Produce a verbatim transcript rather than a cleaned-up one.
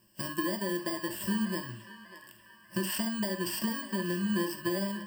and the other by the free woman. The son by the slave woman was born